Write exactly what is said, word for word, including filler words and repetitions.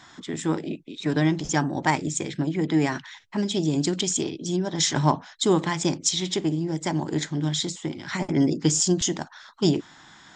就是说有的人比较膜拜一些什么乐队啊，他们去研究这些音乐的时候，就会发现其实这个音乐在某一个程度上是损害人的一个心智的，会